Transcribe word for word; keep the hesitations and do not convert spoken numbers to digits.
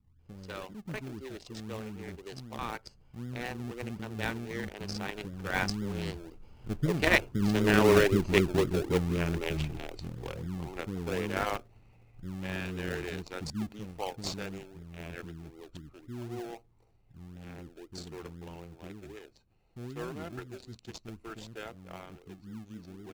So what I can do is just go in here to this box, and we're going to come down here and assign it grass wind. Okay, so now we're ready to take a look at what the animation has in play. I'm going to play it out, and there it is. That's the default setting, and everything looks pretty cool, and it's sort of flowing like it is. So remember, this is just the first step. Um, it's easy